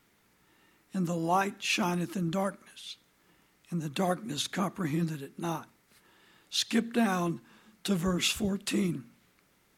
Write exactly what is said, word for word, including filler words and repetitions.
And the light shineth in darkness, and the darkness comprehended it not. Skip down to verse fourteen.